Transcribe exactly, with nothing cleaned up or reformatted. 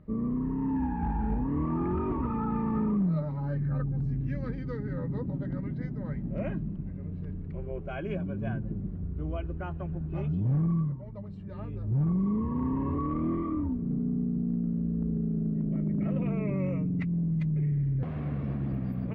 Ai, cara, conseguiu ainda, meu. Não, tô pegando o jeito, mãe. Hã? Pegando o jeito. Vamos voltar ali, rapaziada? Porque o óleo do carro tá um pouco quente. É bom dar uma esfriada. E... o bagulho tá louco.